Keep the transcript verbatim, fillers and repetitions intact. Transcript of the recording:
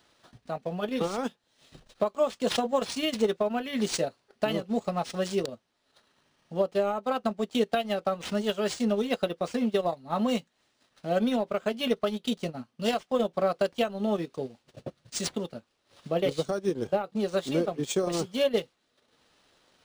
Там помолились. А? В Покровский собор съездили, помолились. Таня ну. Дмуха нас возила. Вот, и обратном пути Таня там с Надеждой Васильевной уехали по своим делам. А мы мимо проходили по Никитина. Но я вспомнил про Татьяну Новикову, сестру-то, болячую. Заходили? Да, к ней зашли, да, там, посидели. Она...